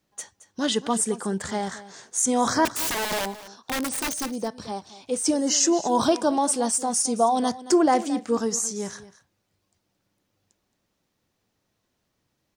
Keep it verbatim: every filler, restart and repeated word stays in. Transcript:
Moi, je pense le contraire. Si on rate ça, on essaie celui d'après. Et si on échoue, on recommence l'instant suivant. On a toute la vie pour réussir.